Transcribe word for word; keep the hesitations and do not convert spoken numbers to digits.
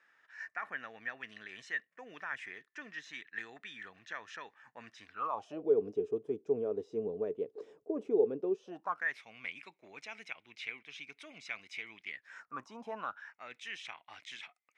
待会儿呢，我们要为您连线东吴大学政治系刘必荣教授，我们请刘老师为我们解说最重要的新闻外电。过去我们都是大概从每一个国家的角度切入，这是一个纵向的切入点。那么今天呢，呃，至少啊，至少